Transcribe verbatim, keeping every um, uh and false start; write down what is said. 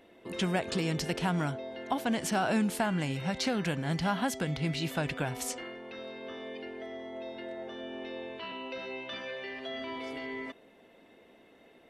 directly into the camera. Often it's her own family, her children and her husband whom she photographs.